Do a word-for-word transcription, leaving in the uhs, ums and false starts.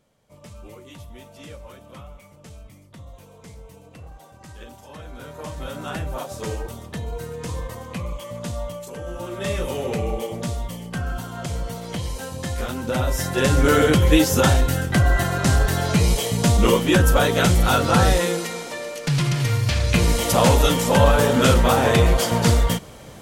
wo ich mit dir heute war. Denn Träume kommen einfach so. Tonero, kann das denn möglich sein? Nur wir zwei ganz allein, tausend Träume weit.